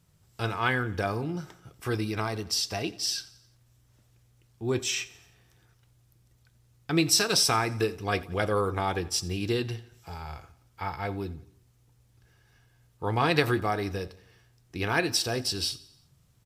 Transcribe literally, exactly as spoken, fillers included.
an Iron Dome for the United States, which, I mean, set aside that, like, whether or not it's needed, uh, I, I would remind everybody that the United States is